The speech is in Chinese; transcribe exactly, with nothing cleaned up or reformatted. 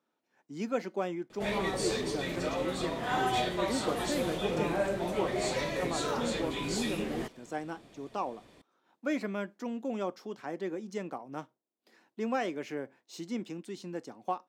一个是关于中方最新的这个意见，如果这个意见通过，那么中国民营媒体的灾难就到了。为什么中共要出台这个意见稿呢？另外一个是习近平最新的讲话，